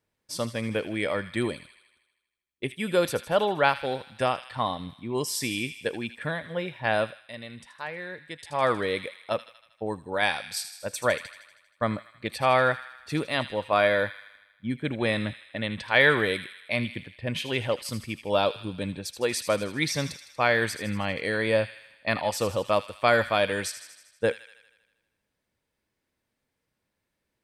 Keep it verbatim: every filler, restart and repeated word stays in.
something that we are doing. If you go to pedal raffle dot com, you will see that we currently have an entire guitar rig up for grabs. That's right. From guitar to amplifier, you could win an entire rig, and you could potentially help some people out who've been displaced by the recent fires in my area, and also help out the firefighters that